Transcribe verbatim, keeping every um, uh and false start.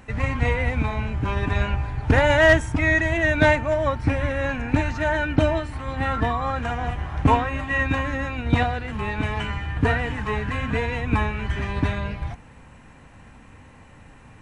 Dilim ömrün tezkirime gotun Nicem dostu hevana Boylimin yarilimin derdi dilim ömrün